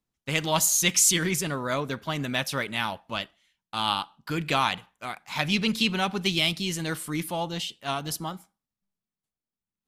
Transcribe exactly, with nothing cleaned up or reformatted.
They had lost six series in a row. They're playing the Mets right now, but uh, good God. Uh, have you been keeping up with the Yankees and their free fall this, uh, this month?